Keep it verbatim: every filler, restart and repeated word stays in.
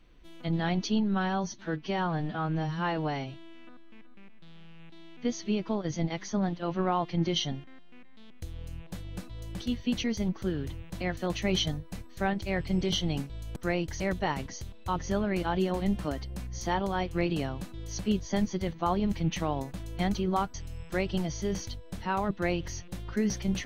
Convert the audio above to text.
and nineteen miles per gallon on the highway. This vehicle is in excellent overall condition. Key features include air filtration, front air conditioning, brakes, airbags, auxiliary audio input, satellite radio, speed-sensitive volume control, anti-lock, braking assist, power brakes, cruise control.